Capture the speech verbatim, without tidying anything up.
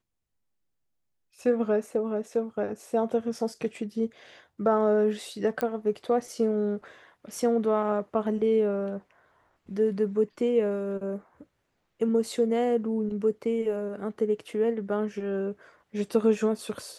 C'est vrai, c'est vrai, c'est vrai. C'est intéressant ce que tu dis. Ben, euh, je suis d'accord avec toi. Si on, si on doit parler euh, de, de beauté euh, émotionnelle ou une beauté euh, intellectuelle, ben je, je te rejoins sur